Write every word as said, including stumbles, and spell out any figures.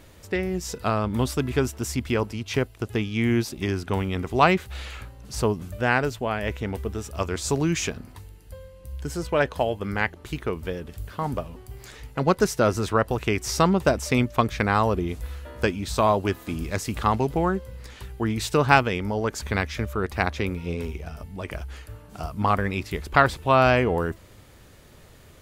days, uh, mostly because the C P L D chip that they use is going end of life. So that is why I came up with this other solution. This is what I call the Mac PicoVid combo. And what this does is replicate some of that same functionality that you saw with the S E combo board, where you still have a Molex connection for attaching a uh, like a uh, modern A T X power supply or